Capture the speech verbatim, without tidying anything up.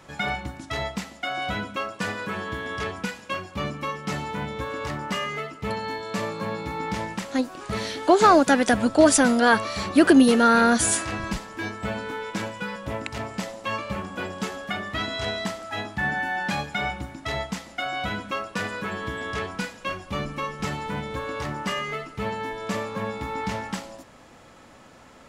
はい、ご飯を食べた武甲山がよく見えます。